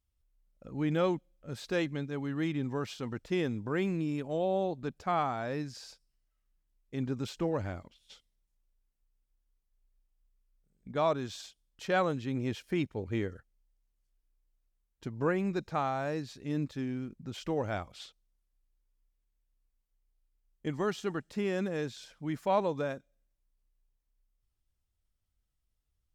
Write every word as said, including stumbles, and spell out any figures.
we note a statement that we read in verse number ten, bring ye all the tithes into the storehouse. God is challenging his people here to bring the tithes into the storehouse. In verse number ten, as we follow that